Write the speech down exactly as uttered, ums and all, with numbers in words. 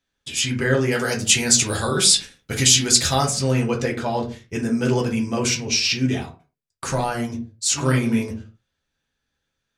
She barely ever had the chance to rehearse because she was constantly in what they called in the middle of an emotional shootout, crying, screaming.